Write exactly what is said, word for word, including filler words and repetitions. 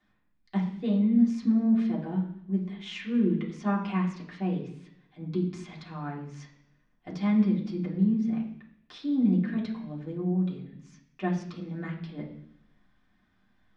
A thin, small figure with a shrewd, sarcastic face and deep-set eyes, attentive to the music, keenly critical of the audience, dressed in immaculate